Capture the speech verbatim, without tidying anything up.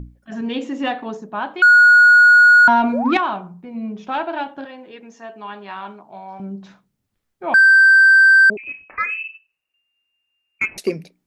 Also nächstes Jahr große Party. Ähm, ja, bin Steuerberaterin eben seit neun Jahren und ja. Stimmt.